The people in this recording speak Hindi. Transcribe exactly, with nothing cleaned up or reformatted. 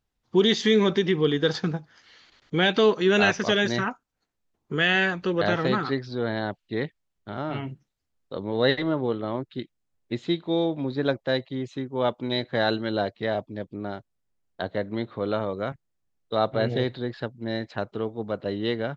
पूरी स्विंग होती थी बॉल इधर से उधर। मैं तो इवन ऐसा आप चैलेंज अपने था, मैं तो बता रहा हूँ ऐसे ना। ट्रिक्स जो हैं आपके, हाँ, हम्म। तो मैं- वही मैं बोल रहा हूँ कि इसी को मुझे लगता है कि इसी को आपने ख्याल में लाके आपने अपना एकेडमी खोला होगा। तो आप ऐसे हम्म। ही ट्रिक्स अपने छात्रों को बताइएगा।